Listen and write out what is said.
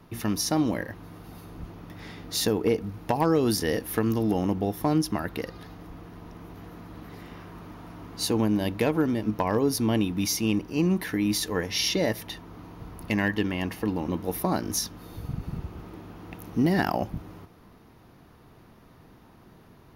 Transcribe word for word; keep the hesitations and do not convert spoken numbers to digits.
from somewhere. So it borrows it from the loanable funds market. So when the government borrows money, we see an increase or a shift in our demand for loanable funds. Now,